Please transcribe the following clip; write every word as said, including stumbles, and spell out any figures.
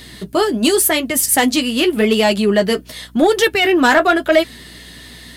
New scientist சஞ்சிகையில் வெளியாகியுள்ளது. மூன்று பேரின் மரபணுக்களை